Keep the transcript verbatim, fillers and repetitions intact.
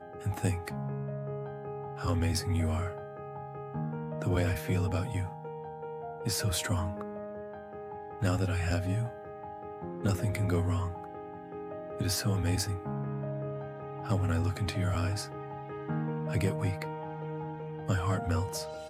and think how amazing you are. The way I feel about you is so strong. Now that I have you, nothing can go wrong. It is so amazing how when I look into your eyes, I get weak. My heart melts.